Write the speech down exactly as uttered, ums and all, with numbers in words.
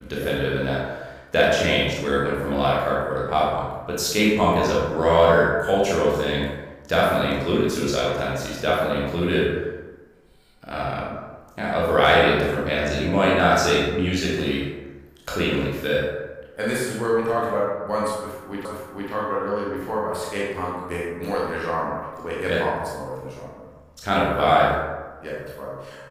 definitive, and that that changed where it went from a lot of hardcore to pop punk. But skate punk as a broader cultural thing definitely included suicidal tendencies, definitely included uh, yeah, a variety of different bands that you might not say musically cleanly fit. And this is where we talked about once, we we talked about earlier before about skate punk being more than a genre, the way hip hop yeah. is more than a genre. It's kind of a vibe. Yeah, it's a vibe.